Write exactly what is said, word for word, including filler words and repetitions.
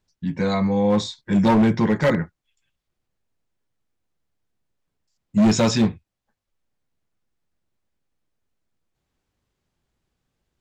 y te damos el doble de tu recarga. Y es así.